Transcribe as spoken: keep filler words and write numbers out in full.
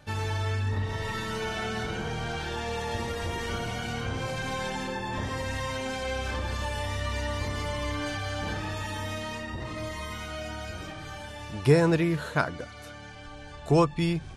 Генрі Хаггард. Копі